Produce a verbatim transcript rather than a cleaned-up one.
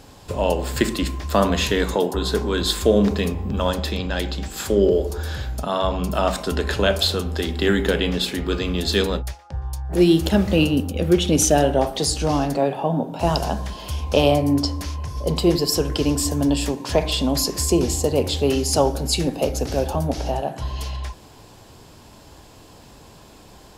Of fifty farmer shareholders, it was formed in nineteen eighty-four um, after the collapse of the dairy goat industry within New Zealand. The company originally started off just drying goat whole milk powder, and in terms of sort of getting some initial traction or success, it actually sold consumer packs of goat whole milk powder.